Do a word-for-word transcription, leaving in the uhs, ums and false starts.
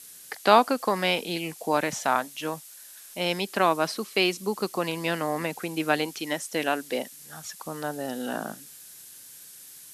TikTok come il cuore saggio e mi trova su Facebook con il mio nome, quindi Valentina Estela Albè, a seconda del